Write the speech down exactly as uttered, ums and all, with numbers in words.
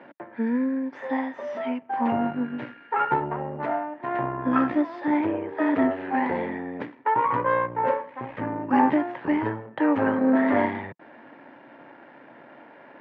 and that c'est bon. Lovers say that a friend, when they're thrilled or romance,